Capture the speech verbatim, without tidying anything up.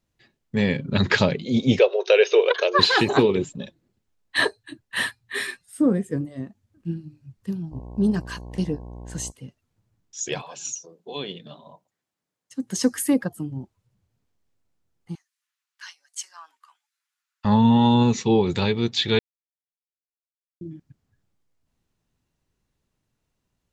ねえ、なんか、い胃がもたれそうな感じしそうですね。そうですよね。うん。でも、みんな飼ってる。そして。いや、すごいな。ちょっと食生活も、ね、タイは違うのかも。ああ、そう、だいぶ違い